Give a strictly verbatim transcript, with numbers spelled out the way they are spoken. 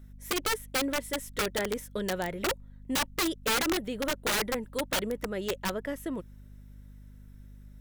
Cetus ఇన్వర్సస్ totalis ఉన్నవారిలో నొప్పి ఎడమ దిగువ క్వాడ్రంట్కు పరిమితమయ్యే అవకాశం ఉంటుంది.